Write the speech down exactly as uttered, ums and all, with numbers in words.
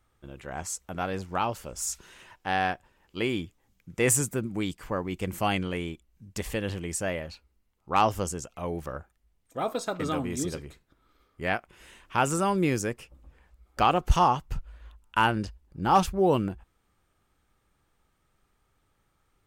an address, and that is Ralphus. Uh, Lee, this is the week where we can finally definitively say it. Ralphus is over. Ralphus had his own W C W. Music. Yeah. Has his own music, got a pop, and not one,